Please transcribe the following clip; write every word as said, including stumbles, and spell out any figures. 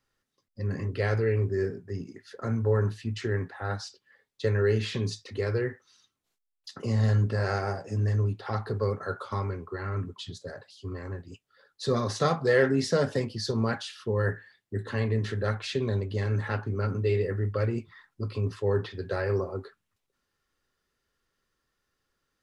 and, and gathering the, the unborn future and past generations together. And, uh, and then we talk about our common ground, which is that humanity. So I'll stop there, Lisa. Thank you so much for your kind introduction. And again, happy Mountain Day to everybody. Looking forward to the dialogue.